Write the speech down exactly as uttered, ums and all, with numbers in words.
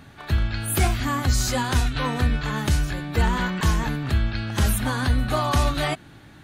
זה השעון.